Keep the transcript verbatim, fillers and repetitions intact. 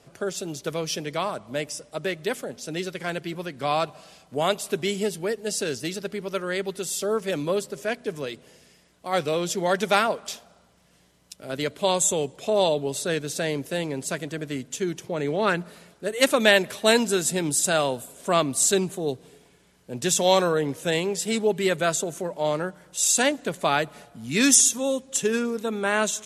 A person's devotion to God makes a big difference. And these are the kind of people that God wants to be his witnesses. These are the people that are able to serve him most effectively, are those who are devout. Uh, the Apostle Paul will say the same thing in Second Timothy two twenty-one, that if a man cleanses himself from sinful and dishonoring things, he will be a vessel for honor, sanctified, useful to the master,